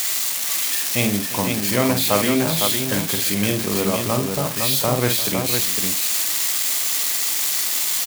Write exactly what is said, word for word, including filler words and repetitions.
En condiciones salinas, el crecimiento de la planta está restringido.